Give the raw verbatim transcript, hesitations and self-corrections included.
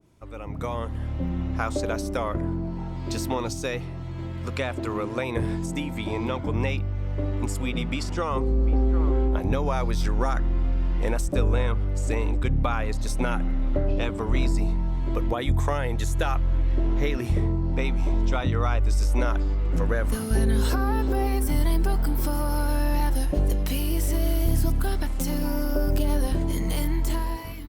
Now that I'm gone, how should I start? Just wanna say, look after Elena, Stevie, and Uncle Nate. And sweetie, be strong. I know I was your rock, and I still am. Saying goodbye is just not ever easy. But why you crying? Just stop. Haley, baby, dry your eye, this is not forever. Though when a heart breaks, it ain't broken forever. The pieces will grow back together. And in time